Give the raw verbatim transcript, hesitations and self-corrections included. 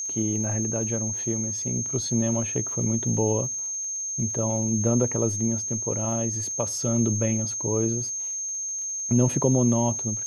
que na realidade era um filme, assim, para o cinema eu achei que foi muito boa. Então, dando aquelas linhas temporais, espaçando bem as coisas. Não ficou monótono, porque